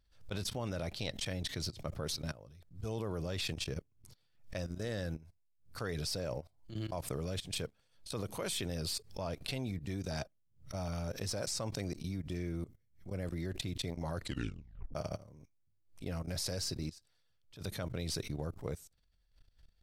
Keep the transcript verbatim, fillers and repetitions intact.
but it's one that I can't change because it's my personality. Build a relationship and then create a sale mm-hmm. off the relationship. So the question is, like, can you do that? Uh, is that something that you do whenever you're teaching marketing, um, you know, necessities to the companies that you work with?